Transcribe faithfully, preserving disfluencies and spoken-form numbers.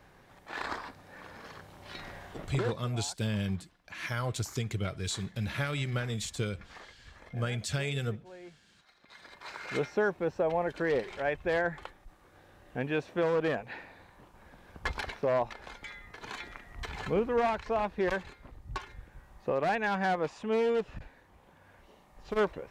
people understand how to think about this and, and how you manage to maintain an... the surface I want to create right there, and just fill it in. So I'll move the rocks off here so that I now have a smooth surface.